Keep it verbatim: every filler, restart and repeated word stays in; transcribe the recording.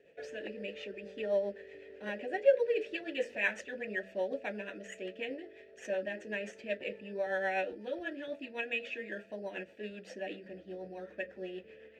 so that we can make sure we heal. Because uh, I do believe healing is faster when you're full, if I'm not mistaken. So that's a nice tip. If you are uh, low on health, you want to make sure you're full on food so that you can heal more quickly.